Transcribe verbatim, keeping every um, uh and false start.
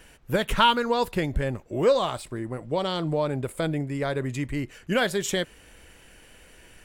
The Commonwealth Kingpin, Will Ospreay, went one-on-one in defending the I W G P United States Champion.